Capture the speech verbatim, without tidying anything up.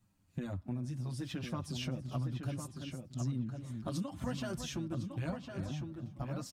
Ja. Und dann sieht das aus, als ein schwarzes Shirt. Aber du kannst es sehen. Also noch fresher als ich schon bin. Ja. Aber das